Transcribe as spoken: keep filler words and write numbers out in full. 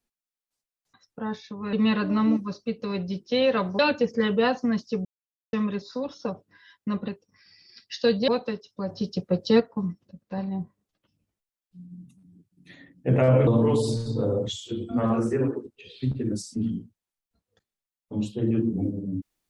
Спрашиваю, например, одному воспитывать детей, работать, если обязанности всем ресурсов, например, что делать, платить ипотеку и так далее. Это вопрос, что надо сделать чувствительность, потому что идет